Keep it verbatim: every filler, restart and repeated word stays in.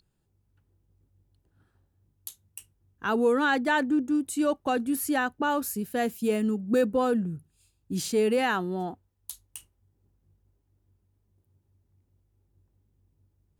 Àwòrán ajá dúdú tí ó kọjú sí apá òsì fẹ́ fi ẹnu gbé bọ́ọ̀lù ìṣeré àwọn